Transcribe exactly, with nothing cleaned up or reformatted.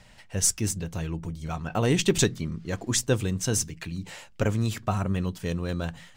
hezky z detailu podíváme. Ale ještě předtím, jak už jste v lince zvyklí, prvních pár minut věnujeme